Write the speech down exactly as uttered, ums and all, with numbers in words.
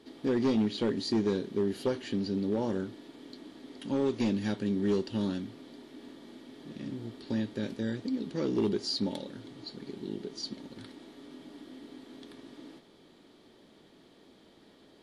There again, you're starting to see the, the reflections in the water, all again happening real time. And we'll plant that there. I think it'll probably a little bit smaller. Let's make it a little bit smaller.